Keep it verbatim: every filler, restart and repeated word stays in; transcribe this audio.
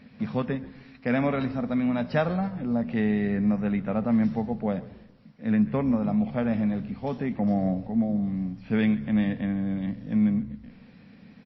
Quijote, queremos realizar también una charla en la que nos deleitará también un poco pues el entorno de las mujeres en el Quijote y cómo, cómo se ven en, en, en,